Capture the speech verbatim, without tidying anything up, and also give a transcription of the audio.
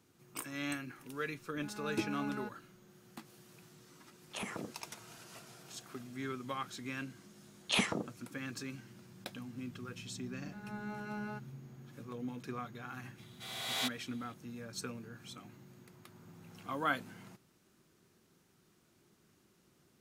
and ready for installation on the door. Just a quick view of the box again. Nothing fancy. Don't need to let you see that. It's got a little multi-lock guy. Information about the uh, cylinder. So, all right.